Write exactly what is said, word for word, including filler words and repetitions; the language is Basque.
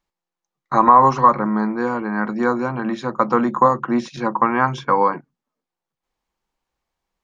Hamabosgarren mendearen erdialdean Eliza Katolikoa krisi sakonean zegoen.